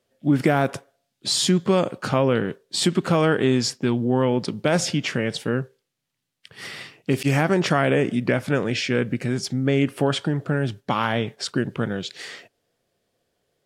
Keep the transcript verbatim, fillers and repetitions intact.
We've got Supacolor. Supacolor is the world's best heat transfer. If you haven't tried it, you definitely should, because it's made for screen printers by screen printers.